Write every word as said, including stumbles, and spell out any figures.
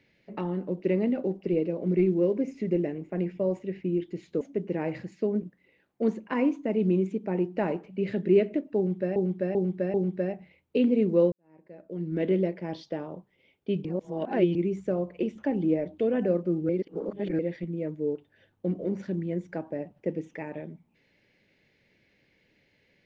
aan op dringende optrede om rioolbesoedeling van die Valsrivier te stop, bedreig gesond. Ons eis dat die munisipaliteit die gebreekte pompe, pompe, pompe, pompe en rioolwerke onmiddellik herstel. Die deel waar hierdie saak eskaleer totdat daar behoorlike geneem word om ons gemeenskappe te beskerm.